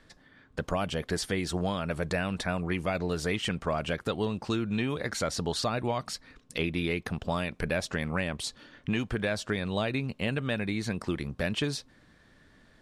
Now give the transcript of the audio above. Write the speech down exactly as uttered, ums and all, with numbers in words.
The project is phase one of a downtown revitalization project that will include new accessible sidewalks, A D A-compliant pedestrian ramps, new pedestrian lighting, and amenities including benches,